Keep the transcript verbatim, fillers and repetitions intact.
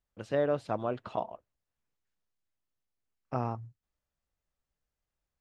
Tercero, Samuel Cole. Ah,